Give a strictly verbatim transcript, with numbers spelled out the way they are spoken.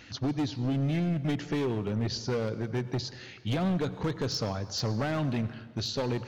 with this renewed midfield and this uh, this younger, quicker side surrounding the solid